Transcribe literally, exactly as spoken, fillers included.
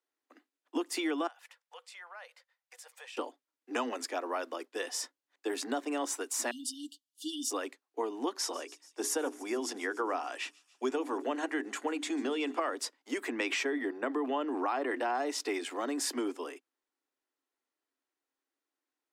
Look to your left. Look to your right. It's official. No one's got a ride like this. There's nothing else that sounds like, feels like, or looks like the set of wheels in your garage. With over one hundred twenty-two million parts, you can make sure your number one ride or die stays running smoothly.